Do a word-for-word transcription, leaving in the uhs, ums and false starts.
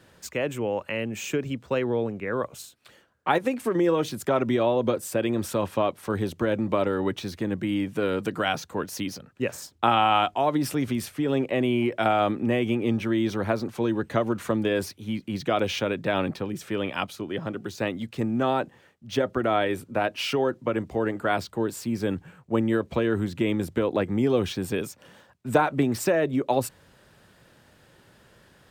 schedule, and should he play Roland Garros? I think for Milos, it's got to be all about setting himself up for his bread and butter, which is going to be the the grass court season. Yes. Uh, obviously, if he's feeling any um, nagging injuries or hasn't fully recovered from this, he, he's got to shut it down until he's feeling absolutely one hundred percent. You cannot jeopardize that short but important grass court season when you're a player whose game is built like Milos's is. That being said, you also